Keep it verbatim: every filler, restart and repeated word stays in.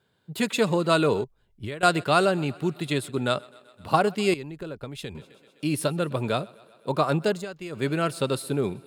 అధ్యక్ష హోదాలో ఏడాది కాలాన్ని పూర్తి చేసుకున్న భారతీయ ఎన్నికల కమిషన్ ఈ సందర్భంగా ఒక అంతర్జాతీయ వెబినార్ సదస్సును